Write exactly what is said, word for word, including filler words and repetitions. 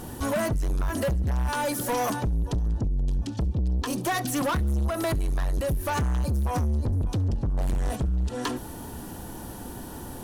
Waiting man they die for. He get the one thing when many men they fight for.